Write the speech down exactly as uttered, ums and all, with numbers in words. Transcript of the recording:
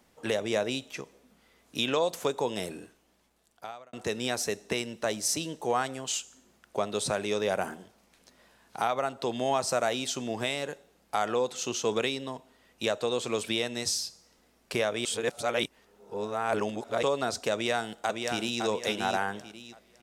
le había dicho, y Lot fue con él. Abram tenía setenta y cinco años cuando salió de Harán. Abram tomó a Sarai su mujer, a Lot su sobrino y a todos los bienes que había, o las personas que habían adquirido en Harán,